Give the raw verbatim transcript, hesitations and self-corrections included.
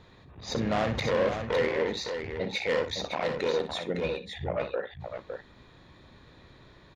Some non-tariff barriers and tariffs on goods remain, however.